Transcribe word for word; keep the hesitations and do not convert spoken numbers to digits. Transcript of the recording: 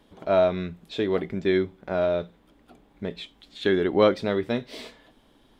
um, show you what it can do, uh, make show that it works and everything.